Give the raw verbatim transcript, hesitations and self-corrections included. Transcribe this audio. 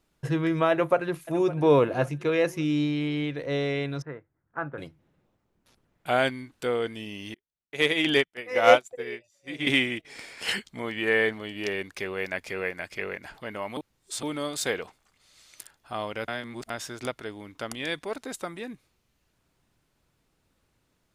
Soy muy malo para el fútbol, así que voy a decir, eh, no sé, Anthony. Anthony. ¡Ey, le pegaste! Sí. Muy bien, muy bien. Qué buena, qué buena, qué buena. Bueno, vamos uno cero. Ahora em, haces la pregunta a mí de deportes también.